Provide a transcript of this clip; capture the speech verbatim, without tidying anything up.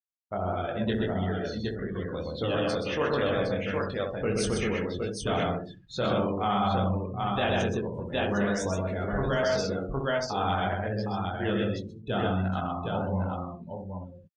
uh, in different years, in different frequencies. So yeah, it's a short tail thing, short tail thing, but it's switching, but it's switching. So, um, so um, that is that's where it's like uh, progressive, progressive uh, has uh, really done, um, done um, overwhelmingly.